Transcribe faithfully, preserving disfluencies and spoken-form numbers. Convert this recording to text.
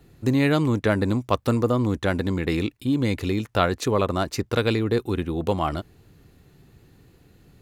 പതിനേഴാം നൂറ്റാണ്ടിനും പത്തൊൻപതാം നൂറ്റാണ്ടിനും ഇടയിൽ ഈ മേഖലയിൽ തഴച്ചുവളർന്ന ചിത്രകലയുടെ ഒരു രൂപമാണ്